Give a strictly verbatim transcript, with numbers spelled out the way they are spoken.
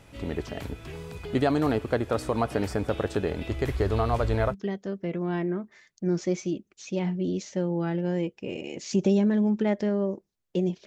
ultimi decenni. Viviamo in un'epoca di trasformazioni senza precedenti che richiede una nuova generazione. Plato peruano, no sé si, si has visto o algo de que si te llama algún plato en